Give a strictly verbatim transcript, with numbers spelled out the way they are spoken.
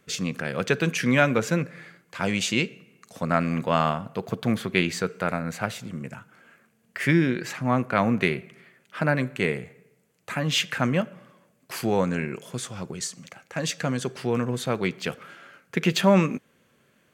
것이니까요. 어쨌든 중요한 것은 다윗이 고난과 또 고통 속에 있었다라는 사실입니다. 그 상황 가운데 하나님께 탄식하며 구원을 호소하고 있습니다. 탄식하면서 구원을 호소하고 있죠. 특히 처음